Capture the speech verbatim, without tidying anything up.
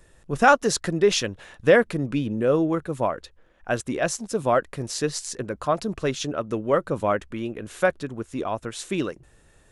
Without this condition, there can be no work of art, as the essence of art consists in the contemplation of the work of art being infected with the author's feeling.